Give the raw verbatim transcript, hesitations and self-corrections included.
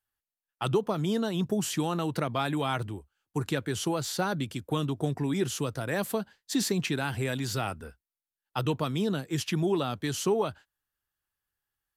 A dopamina impulsiona o trabalho árduo, porque a pessoa sabe que quando concluir sua tarefa, se sentirá realizada. A dopamina estimula a pessoa